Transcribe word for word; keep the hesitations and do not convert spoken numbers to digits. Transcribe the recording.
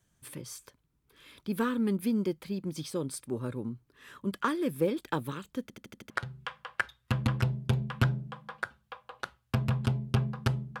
fest. Die warmen Winde trieben sich sonst wo herum, und alle Welt erwartete